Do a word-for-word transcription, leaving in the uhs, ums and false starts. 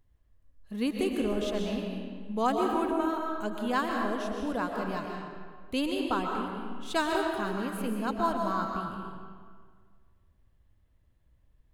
હૃતિક રોશને બોલિવૂડમાં અગિયાર વર્ષ પૂરા કર્યા. તેની પાર્ટી શાહરૂખ ખાને સિંગાપોરમાં આપી.